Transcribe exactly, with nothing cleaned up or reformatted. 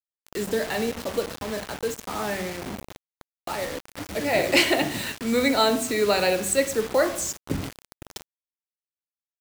Is there any public comment at this time? Fire. Okay. Moving on to line item six, reports.